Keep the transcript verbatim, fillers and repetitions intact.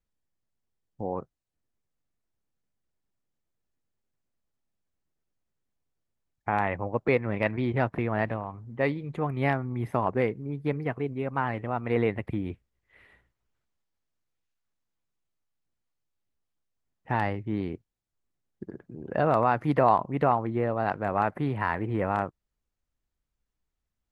โหใช่ผมก็เป็นเหมือนกันพี่ชอบซื้อมาแล้วดองแล้วยิ่งช่วงเนี้ยมันมีสอบด้วยมีเกมที่อยากเล่นเยอะมากเลยแต่ว่าไม่ได้เล่นสักทีใช่พี่แล้วแบบว่าพี่ดองพี่ดองไปเยอะว่าแบบว่าพี่หาวิธีว่า